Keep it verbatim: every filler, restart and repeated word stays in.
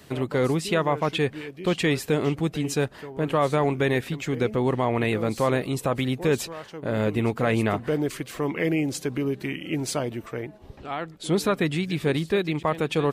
pentru că Rusia va face tot ce îi stă în putință pentru a avea un beneficiu de pe urma unei eventuale instabilități uh, din Ucraina. Sunt strategii diferite din partea celor